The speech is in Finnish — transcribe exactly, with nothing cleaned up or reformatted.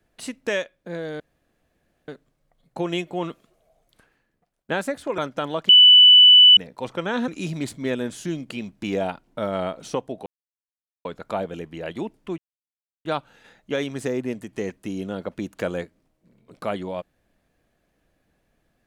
Sitten kun niin kun nämä seksuaalirikosten laki, koska näähän ihmismielen synkimpiä ö, sopukoita kaivelevia juttuja ja, ja ihmisen identiteettiin aika pitkälle kajoa